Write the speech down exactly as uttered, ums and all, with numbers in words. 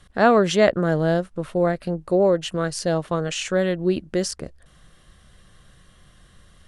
Hours yet, my love, before I can gorge myself on a shredded wheat biscuit.